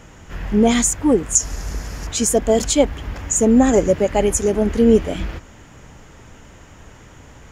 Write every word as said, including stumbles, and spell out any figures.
ne asculți și să percepi semnalele pe care ți le vom trimite.